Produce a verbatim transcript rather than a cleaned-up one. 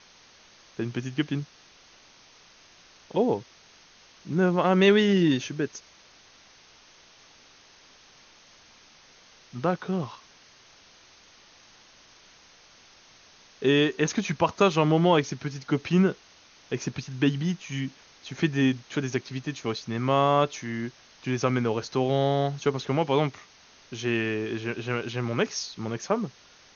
T'as une petite copine? Oh, neuf ans. Ah, mais oui, je suis bête. D'accord. Et est-ce que tu partages un moment avec ces petites copines, avec ces petites babies, tu, tu fais des, tu vois, des activités, tu vas au cinéma, tu, tu les emmènes au restaurant, tu vois, parce que moi, par exemple, j'ai, j'ai, j'ai j'ai mon ex, mon ex-femme.